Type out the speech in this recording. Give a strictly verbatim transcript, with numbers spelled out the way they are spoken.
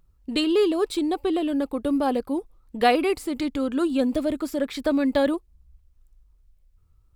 ఢిల్లీలో చిన్న పిల్లలున్న కుటుంబాలకు గైడెడ్ సిటీ టూర్లు ఎంతవరకు సురక్షితం అంటారు?